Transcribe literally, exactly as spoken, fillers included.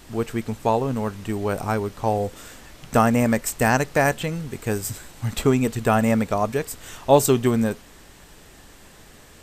which we can follow in order to do what I would call dynamic static batching, because we're doing it to dynamic objects. Also doing the